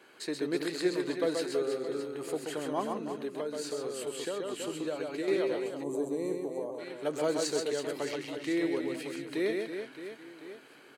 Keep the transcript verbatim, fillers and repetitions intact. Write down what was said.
c'est de maîtriser nos dépenses de, de fonctionnement, nos dépenses sociales, de solidarité avec nos aînés, pour l'enfance qui est en fragilité ou en difficulté.